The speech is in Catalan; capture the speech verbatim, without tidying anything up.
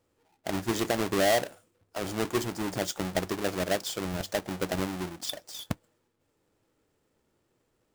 En física nuclear, els nuclis utilitzats com partícules de raig solen estar completament ionitzats.